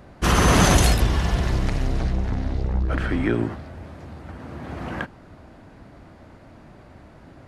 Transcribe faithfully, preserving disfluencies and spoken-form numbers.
But for you,